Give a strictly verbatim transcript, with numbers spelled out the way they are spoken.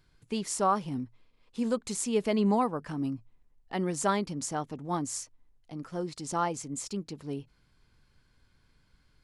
The thief saw him. He looked to see if any more were coming, and resigned himself at once, and closed his eyes instinctively.